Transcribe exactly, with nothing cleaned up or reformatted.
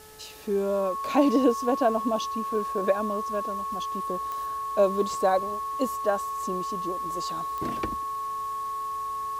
Für kaltes Wetter nochmal Stiefel, für wärmeres Wetter nochmal Stiefel, äh, würde ich sagen, ist das ziemlich idiotensicher.